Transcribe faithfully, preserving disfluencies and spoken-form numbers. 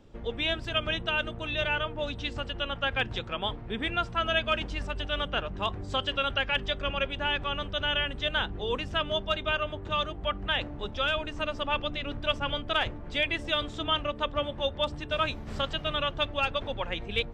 ओबीएमसी मिलित आनुकूल्य आरंभ होइछि सचेतनता कार्यक्रम विभिन्न स्थान में गढ़ी सचेतनता रथ सचेतनता कार्यक्रम विधायक अनंत नारायण जेना और ओडिशा मो परिवार मुख्य अरूप पट्टनायक और जय ओडिशार सभापति रुद्र सामंतराय जेडीसी अंशुमान रथ प्रमुख उपस्थित रही सचेतन रथ को आग को बढ़ाई।